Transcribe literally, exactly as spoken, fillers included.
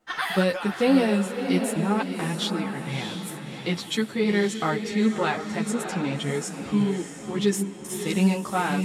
But the thing is, it's not actually her dance. Its true creators are two Black Texas teenagers who were just sitting in class